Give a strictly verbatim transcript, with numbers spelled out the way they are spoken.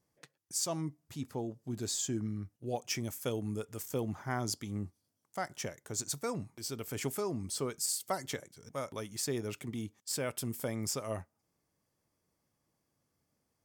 some people would assume watching a film that the film has been fact-checked because it's a film. It's an official film, so it's fact-checked. But like you say, there can be certain things that are